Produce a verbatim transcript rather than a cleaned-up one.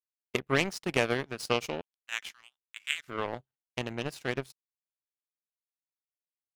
It brings together the social, natural, behavioral, and administrative